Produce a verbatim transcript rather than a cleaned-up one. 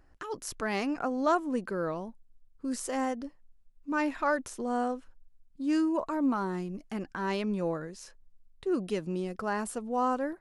out sprang a lovely girl who said, "My heart's love, you are mine and I am yours. Do give me a glass of water."